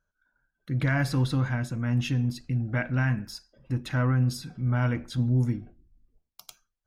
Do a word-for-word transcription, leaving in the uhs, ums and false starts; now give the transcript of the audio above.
The gas also has a mention in "Badlands", the Terrence Malick movie.